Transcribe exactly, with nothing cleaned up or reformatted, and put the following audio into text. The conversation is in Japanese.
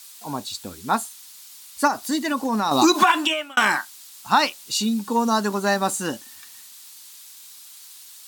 お待ちしております。さあ、続いてのコーナーは、ウーパンゲーム。はい、新コーナーでございます。